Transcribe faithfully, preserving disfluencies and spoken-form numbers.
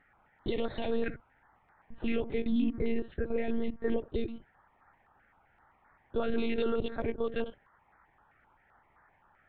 Quiero saber si lo que vi es realmente lo que vi. ¿Tú has leído lo de Harry Potter?